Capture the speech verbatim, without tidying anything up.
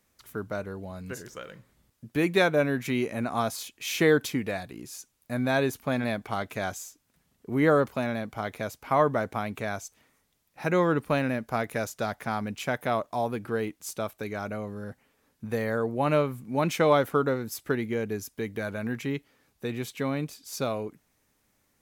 for better ones. Very exciting. Big Dad Energy and us share two daddies, and that is Planet Ant Podcasts. We are a Planet Ant Podcast powered by Pinecast. Head over to planet ant podcast dot com and check out all the great stuff they got over there. One of one show I've heard of is pretty good is Big Dad Energy. They just joined, so